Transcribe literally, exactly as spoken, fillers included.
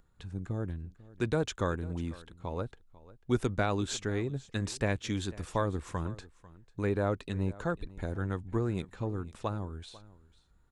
to the garden, the Dutch garden we used to call it, with a balustrade and statues at the farther front, laid out in a carpet pattern of brilliant colored flowers.